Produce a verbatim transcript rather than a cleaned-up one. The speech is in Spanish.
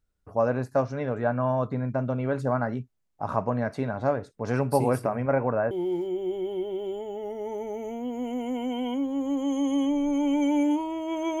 jugadores de Estados Unidos ya no tienen tanto nivel, se van allí, a Japón y a China, ¿sabes? Pues es un poco sí, esto, sí. A mí me recuerda a eso.